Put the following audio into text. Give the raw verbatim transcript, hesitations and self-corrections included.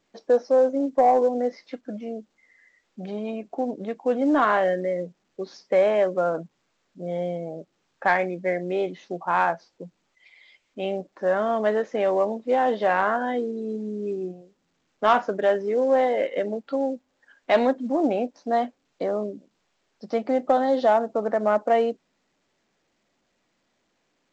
as pessoas empolgam nesse tipo de, de, de culinária, né? Costela, né? Carne vermelha, churrasco. Então, mas assim, eu amo viajar e... Nossa, o Brasil é, é, muito, é muito bonito, né? Eu, eu tenho que me planejar, me programar para ir